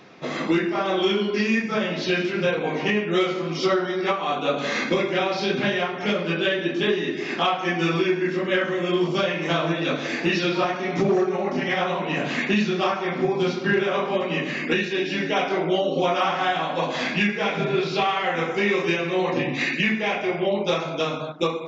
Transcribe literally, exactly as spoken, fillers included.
We find little bitty things, sisters, that will hinder us from serving God. But God said, hey, I've come today to tell you, I can deliver you from every little thing. Hallelujah. He says, I can pour anointing out on you. He says, I can pour the Spirit out upon you. He says, you've got to want what I have. You've got to desire to feel the anointing. You've got to want the, the, the